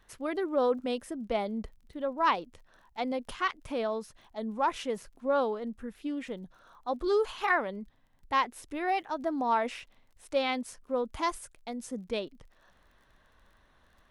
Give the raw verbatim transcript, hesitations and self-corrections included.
where the road makes a bend to the right, and the cattails and rushes grow in profusion. A blue heron, that spirit of the marsh, stands grotesque and sedate.